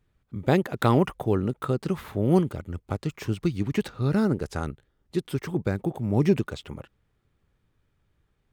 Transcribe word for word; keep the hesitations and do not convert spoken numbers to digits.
Bank account کھولنہٕ خٲطرٕ phone کرنہٕ پتہٕ چھس بہٕ یہ وچھتھ حیران گژھان ز ژٕ چھکھ بینکک موجودٕ کسٹمر۔